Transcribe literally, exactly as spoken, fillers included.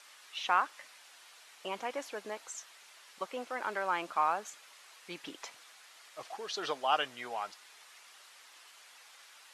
shock, antidysrhythmics, looking for an underlying cause, repeat. Of course, there's a lot of nuance.